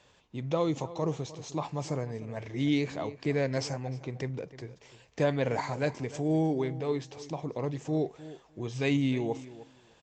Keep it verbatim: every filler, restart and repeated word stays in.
يبدأوا يفكروا في استصلاح مثلا المريخ أو كده. ناسا ممكن تبدأ ت- تعمل رحلات لفوق ويبدأوا يستصلحوا الأراضي فوق، وإزاي يوف-